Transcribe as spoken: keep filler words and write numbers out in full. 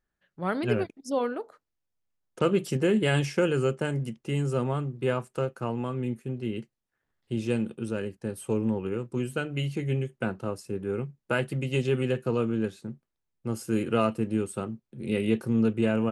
Var mıydı böyle Evet. bir zorluk? Tabii ki de yani şöyle zaten gittiğin zaman bir hafta kalman mümkün değil. Hijyen özellikle sorun oluyor. Bu yüzden bir iki günlük ben tavsiye ediyorum. Belki bir gece bile kalabilirsin. Nasıl rahat ediyorsan. Ya yakınında bir yer var